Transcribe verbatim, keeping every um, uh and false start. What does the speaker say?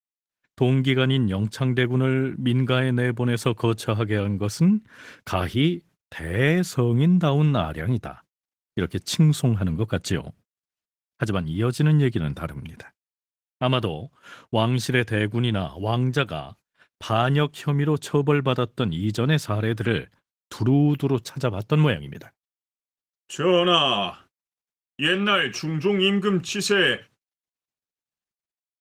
동기간인 영창대군을 민가에 내보내서 거처하게 한 것은 가히 대성인다운 아량이다, 이렇게 칭송하는 것 같지요. 하지만 이어지는 얘기는 다릅니다. 아마도 왕실의 대군이나 왕자가 반역 혐의로 처벌받았던 이전의 사례들을 두루두루 찾아봤던 모양입니다. 전하, 옛날 중종 임금 치세에